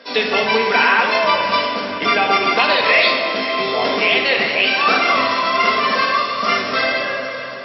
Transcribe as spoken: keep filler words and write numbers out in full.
Usted fue muy bravo y la voluntad del rey lo tiene el rey.